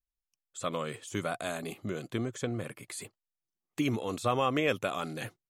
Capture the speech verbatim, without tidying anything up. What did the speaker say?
sanoi syvä ääni myöntymyksen merkiksi. Tim on samaa mieltä, Anne,